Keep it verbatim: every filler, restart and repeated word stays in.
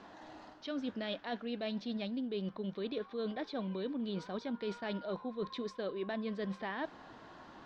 Trong dịp này, Agribank chi nhánh Ninh Bình cùng với địa phương đã trồng mới một nghìn sáu trăm cây xanh ở khu vực trụ sở Ủy ban Nhân dân xã.